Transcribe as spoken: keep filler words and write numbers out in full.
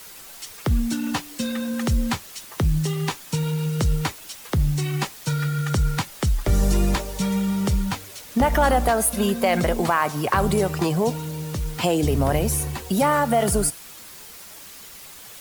Nakladatelství Tembr uvádí audioknihu Hayley Morris Já versus